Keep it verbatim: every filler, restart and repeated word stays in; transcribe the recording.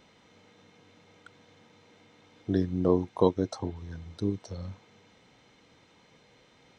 連路過嘅途人都打